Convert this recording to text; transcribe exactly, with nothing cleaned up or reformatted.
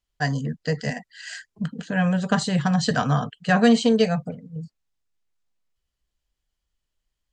に言ってて、それは難しい話だなと。逆に心理学に。